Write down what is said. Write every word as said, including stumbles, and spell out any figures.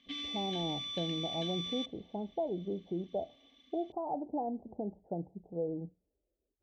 plan our thing that I wanted. It sounds very geeky, but all part of the plan for twenty twenty-three.